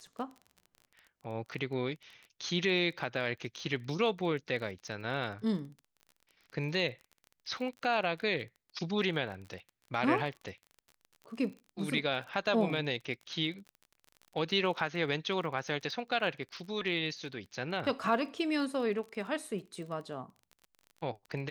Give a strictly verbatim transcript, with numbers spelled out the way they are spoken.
줄까? 어, 그리고 길을 가다가 이렇게 길을 물어볼 때가 있잖아. 응. 근데 손가락을 구부리면 안 돼. 말을 어? 할 때. 그게 무슨, 우리가 하다 어, 보면은 이렇게 기, 어디로 가세요? 왼쪽으로 가세요? 할 때 손가락 이렇게 구부릴 수도 있잖아. 그냥 가리키면서 이렇게 할 수 있지, 맞아. 어, 근데